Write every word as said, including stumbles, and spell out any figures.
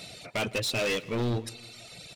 la parte esa de Ruth,